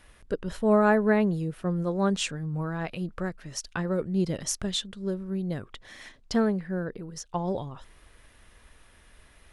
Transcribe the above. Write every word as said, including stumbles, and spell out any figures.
But before I rang you from the lunchroom where I ate breakfast, I wrote Nita a special delivery note, telling her it was all off.